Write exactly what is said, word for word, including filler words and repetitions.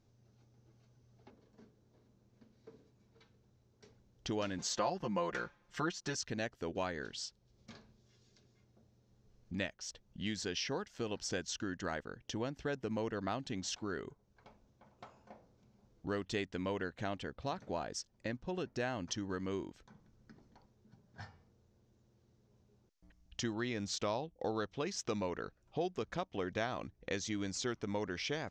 To uninstall the motor, first disconnect the wires. Next, use a short Phillips head screwdriver to unthread the motor mounting screw. Rotate the motor counterclockwise and pull it down to remove. To reinstall or replace the motor, hold the coupler down as you insert the motor shaft